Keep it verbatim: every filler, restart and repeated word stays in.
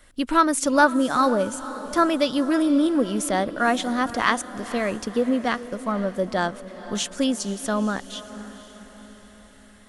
You promised to love me always. Tell me that you really mean what you said, or I shall have to ask the fairy to give me back the form of the dove, which pleased you so much.